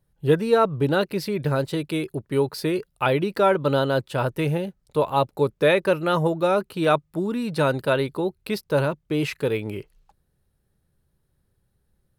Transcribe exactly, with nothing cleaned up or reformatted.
यदि आप बिना किसी ढाँचे के उपयोग से आई डी कार्ड बनाना चाहते हैं, तो आपको तय करना होगा कि आप पूरी जानकारी को किस तरह पेश करेंगे।